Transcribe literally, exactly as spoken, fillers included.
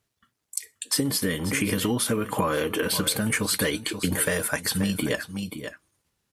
Since then, she has also acquired a substantial stake in Fairfax Media.